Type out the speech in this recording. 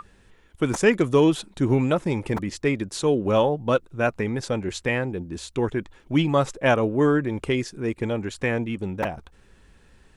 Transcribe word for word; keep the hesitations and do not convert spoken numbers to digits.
For the sake of those to whom nothing can be stated so well but that they misunderstand and distort it, we must add a word in case they can understand even that.